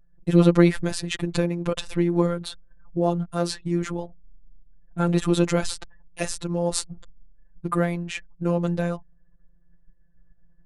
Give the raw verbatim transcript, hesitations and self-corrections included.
It was a brief message containing but three words, one as usual, and it was addressed Esther Mawson, The Grange, Normandale.